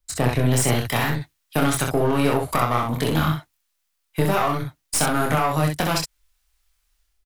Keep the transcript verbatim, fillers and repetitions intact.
Störryllä selkään, jonosta kuului jo uhkaavaa mutinaa. Hyvä on, sanoin rauhoittavasti.